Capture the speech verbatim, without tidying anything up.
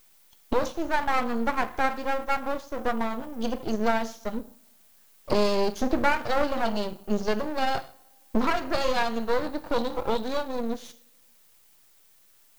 Boş bir zamanımda, hatta birazdan boşsa zamanım, gidip izlersin. Ee, çünkü ben öyle hani izledim ve vay be yani böyle bir konum oluyor muymuş